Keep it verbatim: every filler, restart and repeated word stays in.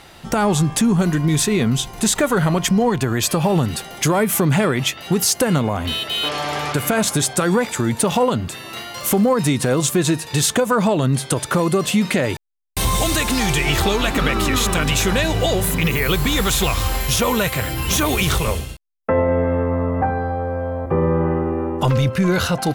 one thousand two hundred museums, discover how much more there is to Holland. Drive from Harwich with Stena Line, the fastest direct route to Holland. For more details visit discover holland dot co dot u k. Ontdek nu de Iglo lekkerbekjes, traditioneel of in heerlijk bierbeslag. Zo lekker, zo Iglo. Ambipuur gaat tot